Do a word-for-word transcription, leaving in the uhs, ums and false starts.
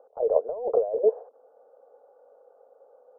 I don't know, Gladys.